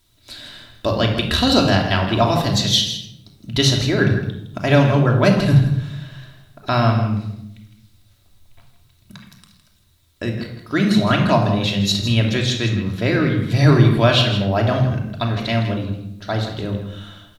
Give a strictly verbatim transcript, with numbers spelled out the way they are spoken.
But, like, because of that now, the offense has disappeared. I don't know where it went. um, Green's line combinations, to me, have just been very, very questionable. I don't understand what he tries to do.